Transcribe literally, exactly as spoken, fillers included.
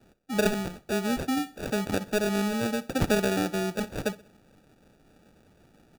Reducen el tercer número de